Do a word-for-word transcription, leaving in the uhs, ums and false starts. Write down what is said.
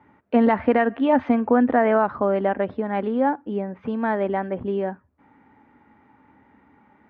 En la jerarquía se encuentra debajo de la Regionalliga y encima de Landesliga.